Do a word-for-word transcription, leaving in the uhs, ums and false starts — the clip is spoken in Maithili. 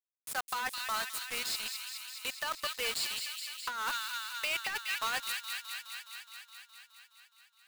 सपाट मांसपेशी, नितंब पेशी आ पेटक मांस